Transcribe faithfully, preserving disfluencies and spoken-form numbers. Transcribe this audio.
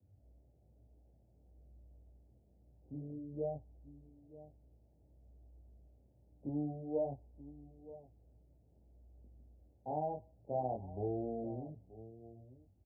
dua, dua, dua, acabou.